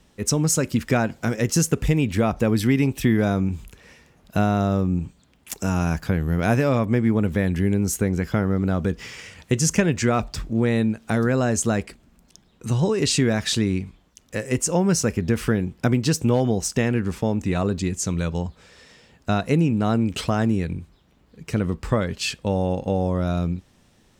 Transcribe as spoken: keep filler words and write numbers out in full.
it's almost like you've got, I mean, it's just the penny dropped. I was reading through, um, um, uh, I can't remember. I think oh, maybe one of Van Drunen's things. I can't remember now, but it just kind of dropped when I realized like the whole issue actually, it's almost like a different, I mean, just normal standard Reformed theology at some level. Uh, any non-Kleinian kind of approach or, or um,